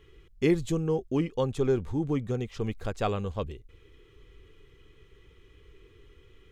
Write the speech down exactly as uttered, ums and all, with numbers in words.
এর জন্য ওই অঞ্চলের ভূবৈজ্ঞানিক সমীক্ষা চালানো হবে